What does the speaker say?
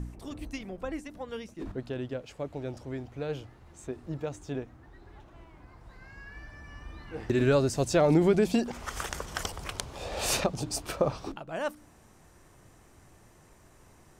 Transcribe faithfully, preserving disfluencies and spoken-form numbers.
trop cuté, ils m'ont pas laissé prendre le risque. Ok les gars, je crois qu'on vient de trouver une plage, c'est hyper stylé. Il est l'heure de sortir un nouveau défi. Faire du sport. Ah bah là.